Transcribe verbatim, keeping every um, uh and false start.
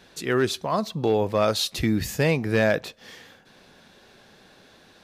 It's irresponsible of us to think that